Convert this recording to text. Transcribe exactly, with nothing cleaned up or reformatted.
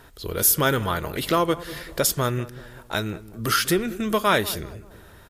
So, das ist meine Meinung. Ich glaube, dass man an bestimmten Bereichen